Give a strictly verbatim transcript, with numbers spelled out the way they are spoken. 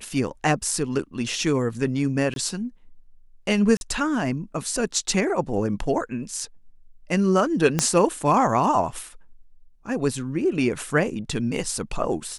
feel absolutely sure of the new medicine, and with time of such terrible importance, and London so far off, I was really afraid to miss a post.